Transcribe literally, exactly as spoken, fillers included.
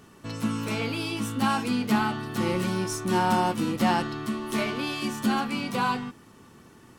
Feliz Navidad, Feliz Navidad, Feliz Navidad.